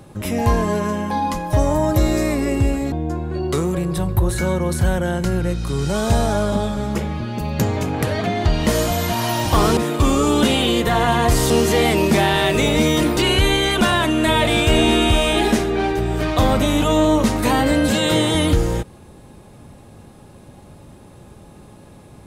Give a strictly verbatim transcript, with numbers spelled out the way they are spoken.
보니 우린 젊고 서로 사랑을 했구나. 우리 다시 언젠가는 그 만날이 어디로 가는지